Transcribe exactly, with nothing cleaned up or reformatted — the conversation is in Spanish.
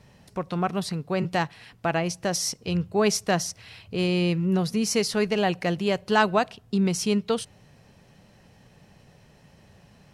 por tomarnos en cuenta para estas encuestas. Eh, nos dice, soy de la alcaldía Tláhuac y me siento